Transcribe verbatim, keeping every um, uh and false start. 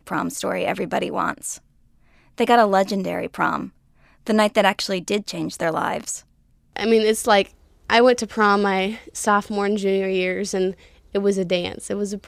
prom story everybody wants. They got a legendary prom, the night that actually did change their lives. I mean, it's like I went to prom my sophomore and junior years, and it was a dance. It was a